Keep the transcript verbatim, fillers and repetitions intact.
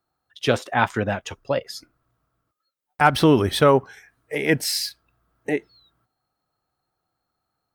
just after that took place. Absolutely. So it's, it,